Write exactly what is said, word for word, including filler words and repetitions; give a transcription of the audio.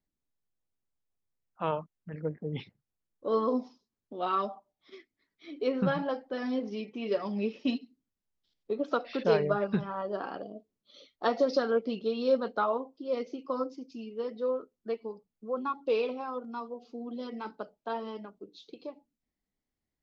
हाँ बिल्कुल सही। ओह, वाह। इस बार लगता है मैं जीत ही जाऊंगी क्योंकि सब कुछ एक शायद। बार में आ जा रहा है। अच्छा चलो ठीक है, ये बताओ कि ऐसी कौन सी चीज है जो, देखो, वो ना पेड़ है और ना वो फूल है ना पत्ता है ना कुछ, ठीक है।